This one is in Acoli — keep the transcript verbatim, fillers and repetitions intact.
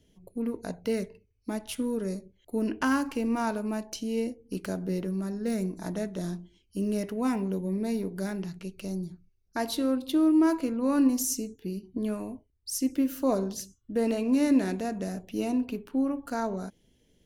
kulu adek macure kun a ki malo ma tye i kabedo maleng adada i nget wang lobo me Uganda ki Kenya. Aculcul ma kilwongo ni Sipi nyo Sipi Falls bene ngene adada pien kipuro kawa